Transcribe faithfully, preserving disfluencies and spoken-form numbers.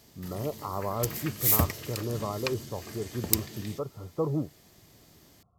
میں آواز کی شناخت کرنے والے اس سافٹ ویئر کی درستگی پر سرسر ہوں۔